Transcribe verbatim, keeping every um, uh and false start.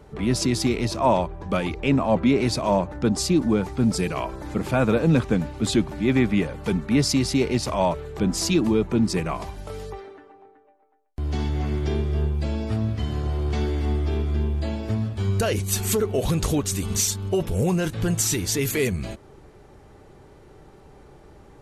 B C C S A by n a b s a punt co punt z a. Vir verdere inligting besoek w w w punt b c c s a punt co punt z a. Tyd vir oggendgodsdiens op honderd punt ses F M.